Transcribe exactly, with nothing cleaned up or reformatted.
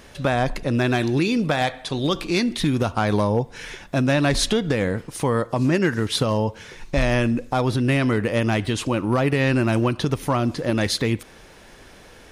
back, and then I leaned back to look into the high-low, and then I stood there for a minute or so, and I was enamored, and I just went right in, and I went to the front, and I stayed